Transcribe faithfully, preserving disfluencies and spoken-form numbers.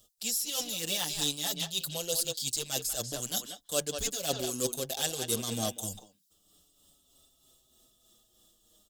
Kisiong'ere ahinya gi gik molos gi kite mag sabun kod pidho rabolo kod alode mamoko.